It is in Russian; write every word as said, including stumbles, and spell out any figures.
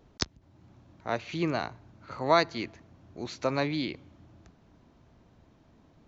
афина хватит установи